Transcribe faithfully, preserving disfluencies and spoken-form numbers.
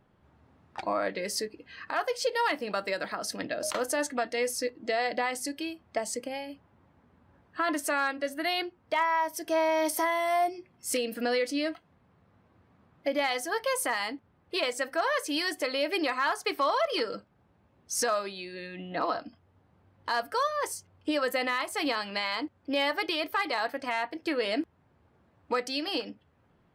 Or Daisuke. I don't think she'd know anything about the other house windows. So let's ask about Daisu da Daisuke? Daisuke? Honda-san, does the name Daisuke-san seem familiar to you? Daisuke-san? Yes, of course. He used to live in your house before you. So you know him? Of course. He was a nice young man. Never did find out what happened to him. What do you mean?